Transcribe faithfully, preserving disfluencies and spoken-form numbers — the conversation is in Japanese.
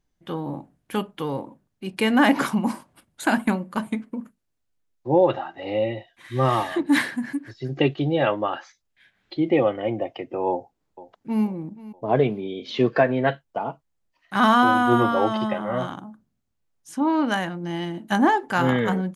と、ちょっといけないかも。さん、よんかいも。そうだね。まあ、個人的にはまあ、好きではないんだけど、うん。まあ、ある意味習慣になった部分が大きいかな。ああ、そうだよね。あ、なんうか、あの、ん。